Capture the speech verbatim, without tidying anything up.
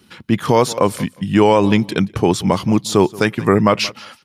because of your LinkedIn post, Mahmoud. So thank you very much